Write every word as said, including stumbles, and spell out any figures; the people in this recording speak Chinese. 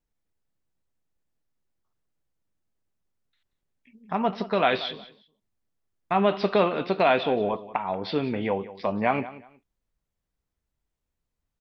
那么这个来说，那么这个这个来说，我倒是没有怎样